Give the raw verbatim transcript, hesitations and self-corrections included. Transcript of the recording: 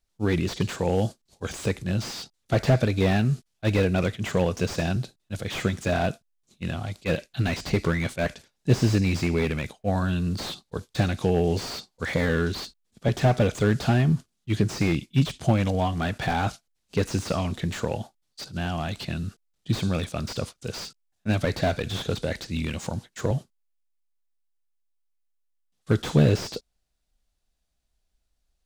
radius control or thickness. If I tap it again, I get another control at this end. And if I shrink that, you know, I get a nice tapering effect. This is an easy way to make horns or tentacles or hairs. If I tap it a third time, you can see each point along my path gets its own control. So now I can do some really fun stuff with this. And if I tap it, it just goes back to the uniform control. For twist,